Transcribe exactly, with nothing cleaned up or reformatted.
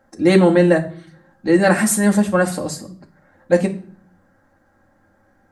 ليه ممله؟ لان انا حاسس ان هي ما فيهاش منافسه اصلا. لكن